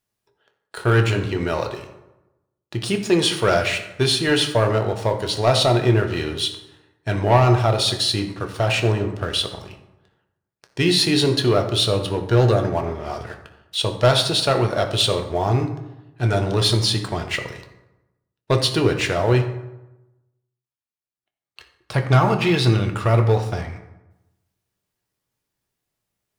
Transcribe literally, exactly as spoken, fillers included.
Courage and humility. To keep things fresh, this year's format will focus less on interviews and more on how to succeed professionally and personally. These season two episodes will build on one another, so best to start with episode one and then listen sequentially. Let's do it, shall we? Technology is an incredible thing.